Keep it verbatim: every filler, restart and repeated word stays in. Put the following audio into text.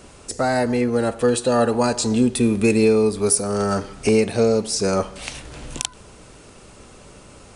Inspired me when I first started watching YouTube videos was um, Ed Hubs. So